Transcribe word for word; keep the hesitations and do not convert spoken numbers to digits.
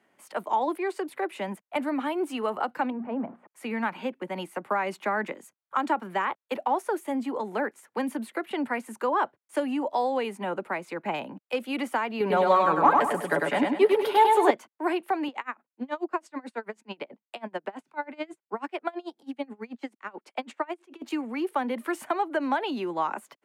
of all of your subscriptions and reminds you of upcoming payments, so you're not hit with any surprise charges. On top of that, it also sends you alerts when subscription prices go up, so you always know the price you're paying. If you decide you, you no, no longer want a subscription, you can cancel it right from the app. No customer service needed. And the best part is, Rocket Money even reaches out and tries to get you refunded for some of the money you lost.